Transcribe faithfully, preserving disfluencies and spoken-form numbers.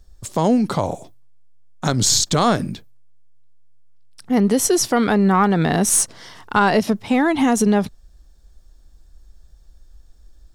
phone call. I'm stunned. And this is from Anonymous. Uh, if a parent has enough